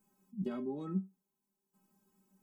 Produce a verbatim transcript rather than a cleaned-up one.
Jaɓowol